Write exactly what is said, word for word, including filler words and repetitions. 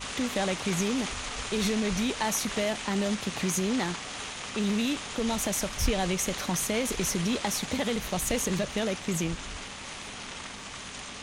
tout faire la cuisine. Et je me dis, ah super, un homme qui cuisine. Et lui commence à sortir avec cette Française et se dit, ah super, elle est française, elle va faire la cuisine.